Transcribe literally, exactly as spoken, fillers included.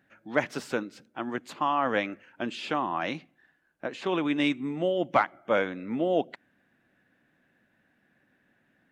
reticent and retiring and shy. Uh, surely we need more backbone, more